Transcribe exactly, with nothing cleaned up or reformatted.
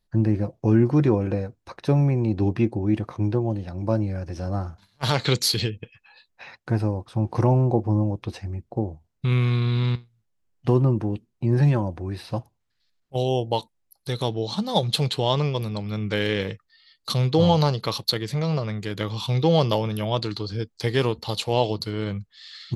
근데 이게 얼굴이 원래 박정민이 노비고 오히려 강동원이 양반이어야 되잖아. 아, 그렇지. 그래서 좀 그런 거 보는 것도 재밌고, 음, 너는 뭐 인생 영화 뭐 있어? 어, 막 내가 뭐 하나 엄청 좋아하는 거는 없는데, 강동원 어, 하니까 갑자기 생각나는 게 내가 강동원 나오는 영화들도 대, 대개로 다 좋아하거든.